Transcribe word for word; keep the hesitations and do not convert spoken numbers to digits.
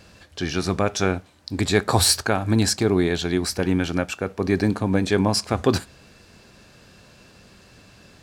Czyli, że zobaczę, gdzie kostka mnie skieruje, jeżeli ustalimy, że na przykład pod jedynką będzie Moskwa, pod